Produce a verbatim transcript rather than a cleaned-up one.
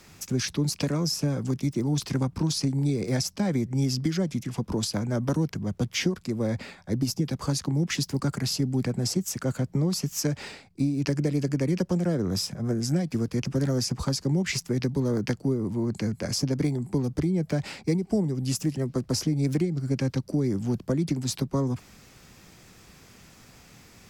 что он старался вот эти острые вопросы не оставить, не избежать этих вопросов, а наоборот, подчеркивая, объяснить абхазскому обществу, как Россия будет относиться, как относится и, и так далее, и так далее. Это понравилось. Вы знаете, вот это понравилось абхазскому обществу, это было такое, вот, с одобрением было принято. Я не помню, вот, действительно, в последнее время, когда такой вот политик выступал